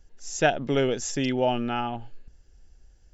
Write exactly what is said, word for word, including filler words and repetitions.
Set blue at c one now.